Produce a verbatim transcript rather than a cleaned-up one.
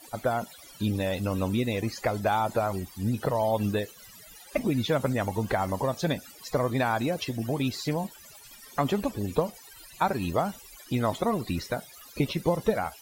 in, non, non viene riscaldata, un microonde, e quindi ce la prendiamo con calma, colazione straordinaria, cibo buonissimo. A un certo punto arriva il nostro autista che ci porterà